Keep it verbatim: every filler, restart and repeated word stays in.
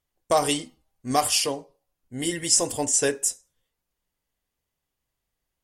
Paris, Marchand, mille huit cent trente-sept.